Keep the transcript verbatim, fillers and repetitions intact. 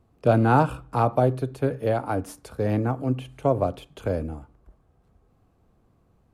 Danach arbeitete er als Trainer und Torwarttrainer.